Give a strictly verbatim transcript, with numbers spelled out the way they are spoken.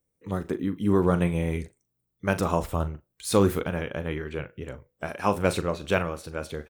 Mark, that you, you were running a mental health fund solely for, and I, I know you're a, you know, a health investor, but also generalist investor.